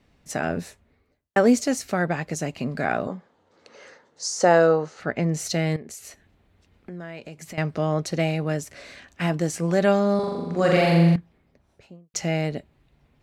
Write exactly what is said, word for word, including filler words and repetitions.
of, at least as far back as I can go. So, for instance, my example today was I have this little wooden painted